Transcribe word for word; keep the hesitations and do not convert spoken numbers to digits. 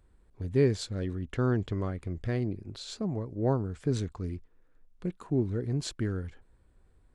With this, I returned to my companions, somewhat warmer physically, but cooler in spirit.